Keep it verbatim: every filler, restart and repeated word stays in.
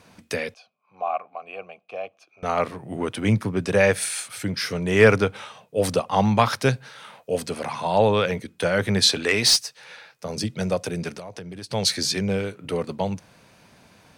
tijd. Maar wanneer men kijkt naar hoe het winkelbedrijf functioneerde, of de ambachten, of de verhalen en getuigenissen leest, dan ziet men dat er inderdaad in middenstandsgezinnen door de band